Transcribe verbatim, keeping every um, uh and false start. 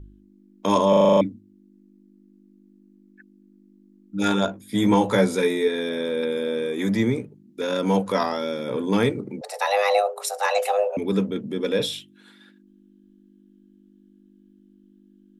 اه اه. لا لا، في موقع زي آه، يوديمي. ده موقع آه، اونلاين بتتعلم عليه، والكورسات عليه كمان موجودة ب- ببلاش.